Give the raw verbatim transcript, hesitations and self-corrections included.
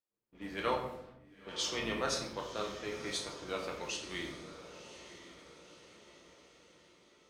Lideró el sueño más importante que esta ciudad ha construido.